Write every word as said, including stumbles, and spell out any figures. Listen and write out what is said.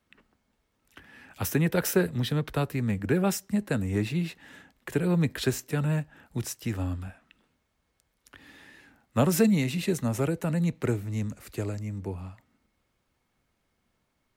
A stejně tak se můžeme ptát i my, kde vlastně ten Ježíš, kterého my křesťané uctíváme. Narození Ježíše z Nazareta není prvním vtělením Boha.